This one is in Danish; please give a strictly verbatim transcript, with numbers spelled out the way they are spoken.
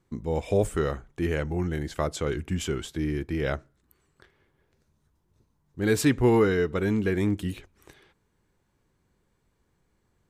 hvor hårdfør det her månelandingsfartøj Odysseus det, det er. Men lad os se på, øh, hvordan landingen gik.